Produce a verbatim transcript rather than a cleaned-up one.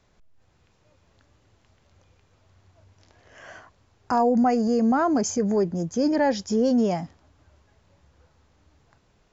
А у моей мамы сегодня день рождения.